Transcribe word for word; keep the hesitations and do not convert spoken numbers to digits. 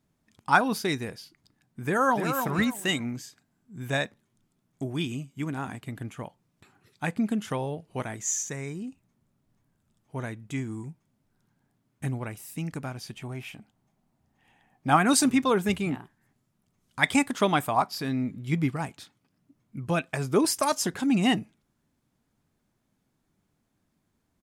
I will say this. There are only there three are... things that we, you and I, can control. I can control what I say, what I do, and what I think about a situation. Now, I know some people are thinking, yeah. I can't control my thoughts, and you'd be right. But as those thoughts are coming in,